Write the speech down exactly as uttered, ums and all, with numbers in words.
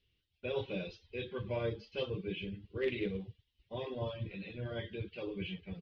Belfast. It provides television, radio, online, and interactive television content.